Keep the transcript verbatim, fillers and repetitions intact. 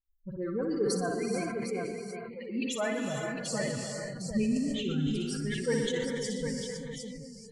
But there really was nothing wrong with them. Each writing letter, each letter, contained the assurances of their friendships.